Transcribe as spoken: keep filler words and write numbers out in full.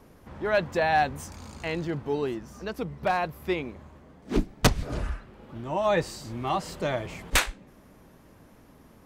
You're at dad's and you're bullies, and that's a bad thing. Nice mustache.